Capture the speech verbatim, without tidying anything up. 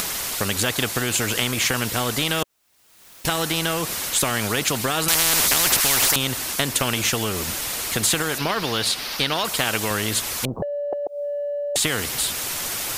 From executive producers Amy Sherman-Palladino, Palladino, starring Rachel Brosnahan, Alex Borstein, and Tony Shalhoub. Consider it marvelous in all categories, series.